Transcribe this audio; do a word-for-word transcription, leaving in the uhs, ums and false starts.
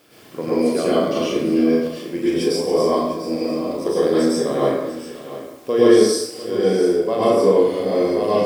promocja naszej gminy, wyjście spoza, poza granice kraju. To jest bardzo ważne.